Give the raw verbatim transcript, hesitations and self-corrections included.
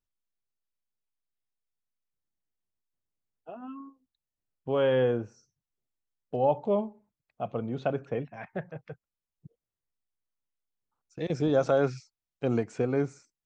Ah, pues poco. Aprendí a usar Excel. Sí, sí, ya sabes, el Excel es